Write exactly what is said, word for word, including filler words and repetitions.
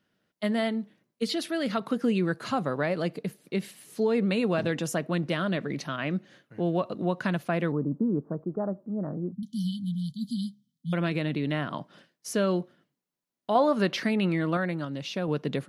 And then it's just really how quickly you recover, right? Like if, if Floyd Mayweather just like went down every time, right. well, what, what kind of fighter would he be? It's like, you gotta, you know, you, okay. what am I going to do now? So all of the training you're learning on this show with the different